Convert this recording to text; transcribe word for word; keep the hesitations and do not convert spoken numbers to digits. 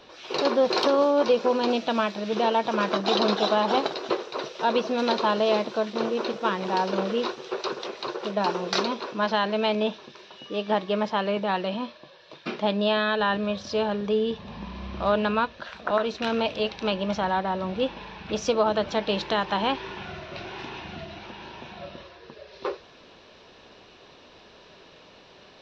तो दोस्तों देखो मैंने टमाटर भी डाला, टमाटर भी भुन चुका है। अब इसमें मसाले ऐड कर दूँगी, फिर पानी डाल दूँगी, फिर डालूँगी मैं मसाले। मैंने ये घर के मसाले डाले हैं, धनिया, लाल मिर्च, हल्दी और नमक, और इसमें मैं एक मैगी मसाला डालूँगी, इससे बहुत अच्छा टेस्ट आता है।